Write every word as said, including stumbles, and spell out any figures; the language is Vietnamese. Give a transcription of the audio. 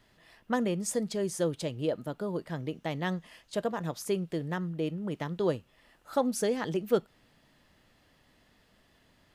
mang đến sân chơi giàu trải nghiệm và cơ hội khẳng định tài năng cho các bạn học sinh từ năm đến mười tám tuổi, không giới hạn lĩnh vực.